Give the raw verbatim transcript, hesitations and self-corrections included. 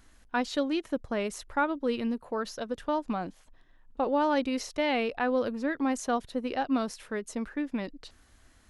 I shall leave the place probably in the course of a twelvemonth, but while I do stay, I will exert myself to the utmost for its improvement.